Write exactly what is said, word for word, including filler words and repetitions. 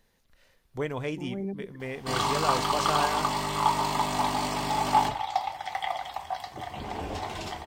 Bueno, Heidi, bueno. Me, me, me decía la vez pasada